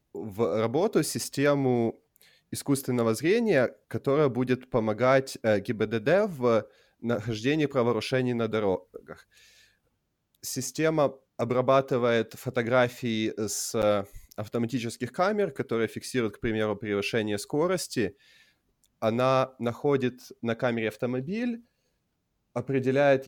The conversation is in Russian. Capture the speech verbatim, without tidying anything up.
в работу систему искусственного зрения, которая будет помогать э, ГИБДД в нахождении правонарушений на дорогах. Система обрабатывает фотографии с автоматических камер, которые фиксируют, к примеру, превышение скорости. Она находит на камере автомобиль, определяет